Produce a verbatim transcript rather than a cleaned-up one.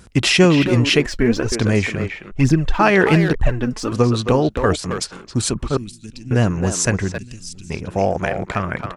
It showed, in Shakespeare's estimation, his entire independence of those dull persons who supposed that in them was centered the destiny of all mankind.